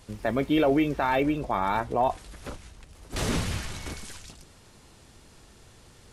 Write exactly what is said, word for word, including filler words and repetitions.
แต่เมื่อกี้เราวิ่งซ้ายวิ่งขวาเลาะ